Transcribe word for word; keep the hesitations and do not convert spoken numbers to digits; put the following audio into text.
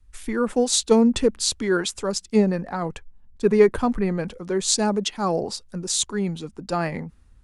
Fearful stone-tipped spears thrust in and out, to the accompaniment of their savage howls and the screams of the dying.